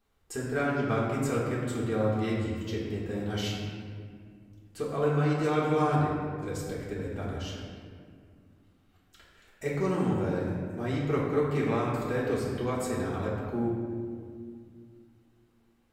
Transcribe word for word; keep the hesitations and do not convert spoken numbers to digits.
Centrální banky celkem co dělat vědí, včetně té naší. Co ale mají dělat vlády, respektive ta naše? Ekonomové mají pro kroky vlád v této situaci nálepku